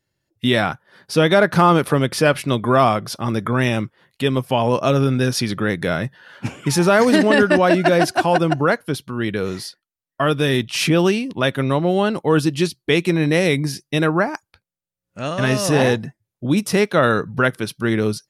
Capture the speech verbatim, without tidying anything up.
Yeah. So I got a comment from Exceptional Grogs on the gram. Give him a follow. Other than this, he's a great guy. He says, I always wondered why you guys call them breakfast burritos. Are they chili like a normal one, or is it just bacon and eggs in a wrap? Oh. And I said, we take our breakfast burritos